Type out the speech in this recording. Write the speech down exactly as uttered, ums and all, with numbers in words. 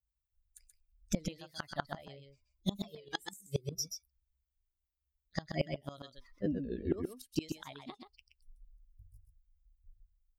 Teve Rafael. Rafael, was ist Wind? Rafael antwortet, Luft, die ist eilig.